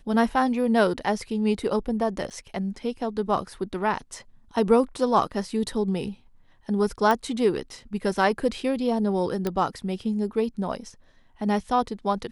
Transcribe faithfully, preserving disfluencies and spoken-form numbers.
When I found your note asking me to open that desk and take out the box with the rat, I broke the lock as you told me, and was glad to do it, because I could hear the animal in the box making a great noise, and I thought it wanted